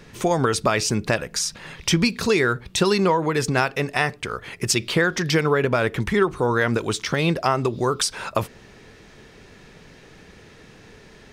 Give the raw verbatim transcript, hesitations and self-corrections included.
performers by synthetics. To be clear, Tilly Norwood is not an actor. It's a character generated by a computer program that was trained on the works of